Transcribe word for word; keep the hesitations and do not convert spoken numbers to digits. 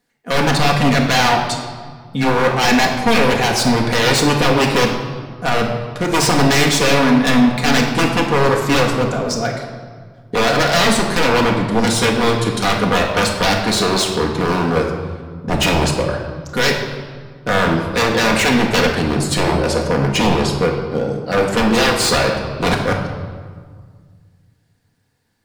And we've been talking about your iMac Pro that had some repairs, so we thought we could uh, put this on the main show and, and kind of give people a little feel for what that was like. Yeah, and I also kind of wanted to do this segment to talk about best practices for dealing with the Genius Bar. Great. Um, and, and I'm sure you've got opinions too, as a former Genius, but uh, from the outside, you know,